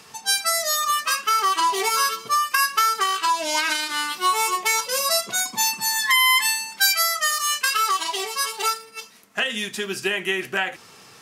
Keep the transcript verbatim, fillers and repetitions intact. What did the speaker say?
Hey YouTube, it's Dan Gage back.